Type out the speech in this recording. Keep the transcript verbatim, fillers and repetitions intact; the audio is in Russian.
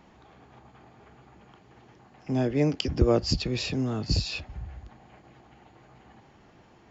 новинки двадцать восемнадцать